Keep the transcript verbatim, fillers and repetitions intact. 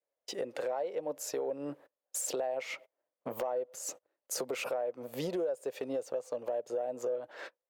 in drei Emotionen slash Vibes zu beschreiben, wie du das definierst, was so ein Vibe sein soll.